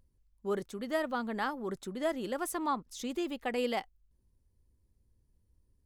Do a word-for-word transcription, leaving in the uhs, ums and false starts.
ஒரு சுடிதார் வாங்குனா ஒரு சுடிதார் இலவசமாம் ஸ்ரீதேவி கடையில.